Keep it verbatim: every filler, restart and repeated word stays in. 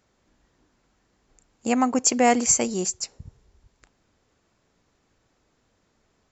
я могу тебя алиса есть